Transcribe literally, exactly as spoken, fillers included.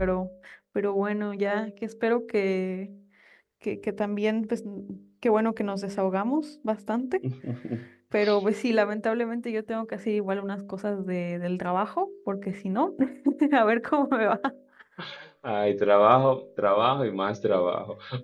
Pero pero bueno, ya que espero que que que también, pues, mm, qué bueno que nos desahogamos bastante, pero, pues sí, lamentablemente yo tengo que hacer igual unas cosas de del trabajo, porque si no, a ver cómo me va. Ay, trabajo, trabajo y más trabajo.